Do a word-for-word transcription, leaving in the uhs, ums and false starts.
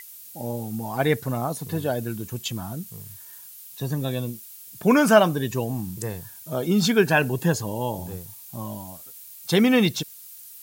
어, 뭐 알이에프나 서태지 음. 아이들도 좋지만 음. 제 생각에는 보는 사람들이 좀 네. 어, 인식을 잘 못해서 네. 어, 재미는 있지